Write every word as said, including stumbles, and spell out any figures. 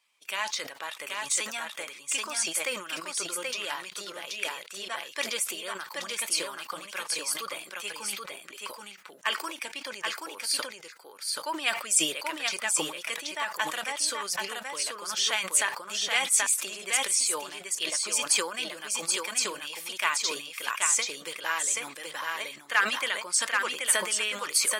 efficace da parte dell'insegnante che consiste in una metodologia attiva e creativa per gestire una comunicazione con i propri studenti e con il pubblico. Alcuni capitoli del, Alcuni corso. Capitoli del corso. Come acquisire come capacità acquisire comunicativa capacità attraverso lo sviluppo attraverso e la conoscenza, la conoscenza di diversi stili di espressione e l'acquisizione di una comunicazione efficace in classe, verbale, non verbale, tramite la consapevolezza delle emozioni.